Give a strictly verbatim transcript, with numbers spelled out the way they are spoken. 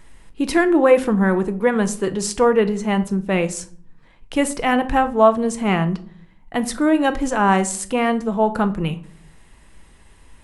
He turned away from her with a grimace that distorted his handsome face, kissed Anna Pavlovna's hand, and screwing up his eyes, scanned the whole company.